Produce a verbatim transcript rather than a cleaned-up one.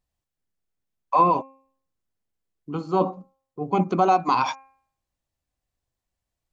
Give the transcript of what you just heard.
اه بالظبط. وكنت بلعب مع